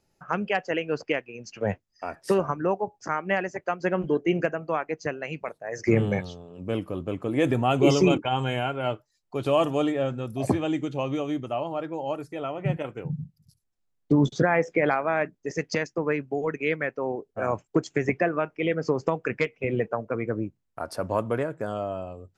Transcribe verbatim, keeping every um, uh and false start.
हम क्या चलेंगे उसके अगेंस्ट में। अच्छा। तो हम लोगों को सामने वाले से कम से कम दो तीन कदम तो आगे चलना ही पड़ता है इस गेम में। बिल्कुल बिल्कुल, ये दिमाग वालों का काम है यार। कुछ और बोली, दूसरी वाली कुछ हॉबी हॉबी बताओ हमारे को, और इसके अलावा क्या करते हो? दूसरा इसके अलावा जैसे चेस तो वही बोर्ड गेम है, तो हाँ। कुछ फिजिकल वर्क के लिए मैं सोचता हूँ क्रिकेट खेल लेता हूँ कभी कभी। अच्छा, बहुत बढ़िया। क्या